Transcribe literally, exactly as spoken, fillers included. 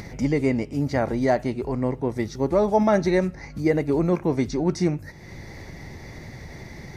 ile ke ne-injury yakhe ke uNurkovic. Kodwa ke manje ke yena ke uNurkovic uthi